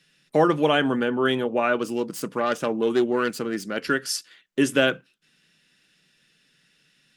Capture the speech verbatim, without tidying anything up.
part of what I'm remembering and why I was a little bit surprised how low they were in some of these metrics is that